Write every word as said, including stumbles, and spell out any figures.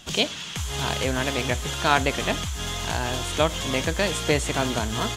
ඕකේ ඒ වුණාට මේ graphics card එකට slot දෙකක space එකක් ගන්නවා